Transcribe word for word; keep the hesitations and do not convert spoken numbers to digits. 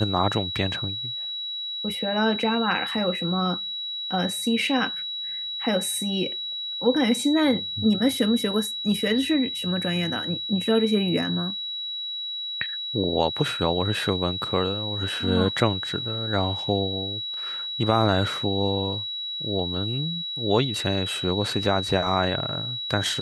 是哪种编程语言？我学了 Java，还有什么呃 C Sharp，还有 C。我感觉现在你们学没学过？你学的是什么专业的？你你知道这些语言吗？我不学，我是学文科的，我是学哦，政治的。然后一般来说，我们我以前也学过 C 加加呀，但是。